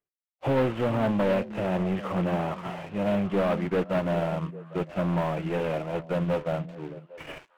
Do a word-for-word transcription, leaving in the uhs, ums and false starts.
حوض رو هم باید تعمیر کنم، یه رنگ آبی بزنم، دوتا ماهی قرمز بندازم تو.